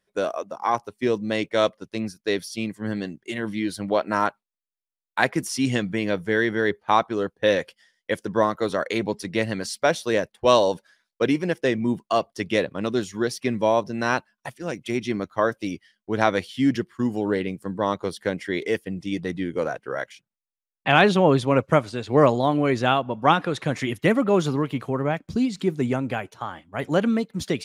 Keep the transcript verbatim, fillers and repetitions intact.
the, the off the field makeup, the things that they've seen from him in interviews and whatnot, I could see him being a very, very popular pick if the Broncos are able to get him, especially at twelve. But even if they move up to get him, I know there's risk involved in that. I feel like J J McCarthy would have a huge approval rating from Broncos country if indeed they do go that direction. And I just always want to preface this. We're a long ways out, but Broncos country, if Denver goes to the rookie quarterback, please give the young guy time, right? Let him make mistakes.